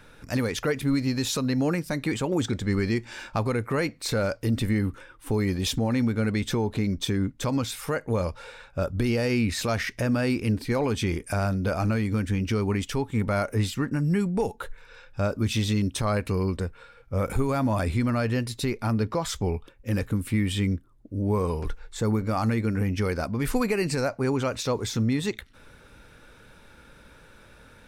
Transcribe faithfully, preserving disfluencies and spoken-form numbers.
Anyway, it's great to be with you this Sunday morning. Thank you. It's always good to be with you. I've got a great uh, interview for you this morning. We're going to be talking to Thomas Fretwell, uh, B A slash M A in theology. And uh, I know you're going to enjoy what he's talking about. He's written a new book, uh, which is entitled uh, Who Am I? Human Identity and the Gospel in a Confusing World. So we're go- I know you're going to enjoy that. But before we get into that, we always like to start with some music.